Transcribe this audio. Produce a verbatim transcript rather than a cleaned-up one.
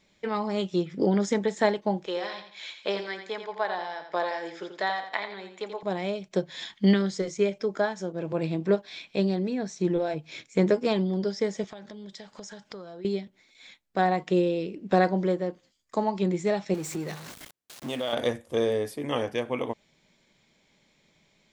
Tema X, uno siempre sale con que, ay, eh, no hay tiempo para, para disfrutar, ay, no hay tiempo para esto. No sé si es tu caso, pero por ejemplo, en el mío sí lo hay. Siento que en el mundo sí hace falta muchas cosas todavía para que, para completar, como quien dice, la felicidad. Mira, este, sí, no, yo estoy de acuerdo